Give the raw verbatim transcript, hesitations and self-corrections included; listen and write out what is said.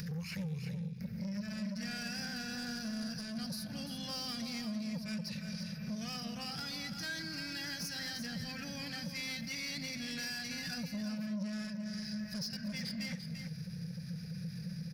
إذا جاء نصر الله والفتح ورأيت الناس يدخلون في دين الله أفواجا فسبح